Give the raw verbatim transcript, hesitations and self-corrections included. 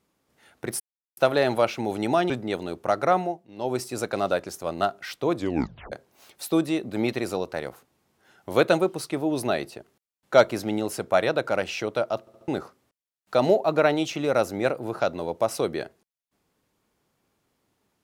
Представляем вашему вниманию ежедневную программу «Новости законодательства» на «Что делают?». В студии Дмитрий Золотарев. В этом выпуске вы узнаете, как изменился порядок расчета отпускных, кому ограничили размер выходного пособия,